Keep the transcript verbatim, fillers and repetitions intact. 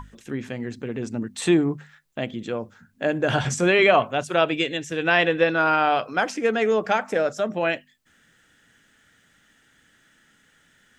three fingers, but it is number two. Thank you, Joel. And uh, so there you go. That's what I'll be getting into tonight. And then uh, I'm actually going to make a little cocktail at some point.